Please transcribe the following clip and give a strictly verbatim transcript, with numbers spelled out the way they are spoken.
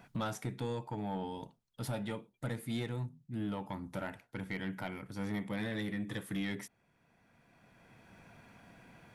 Más que todo como, o sea, yo prefiero lo contrario, prefiero el calor. O sea, si me pueden elegir entre frío y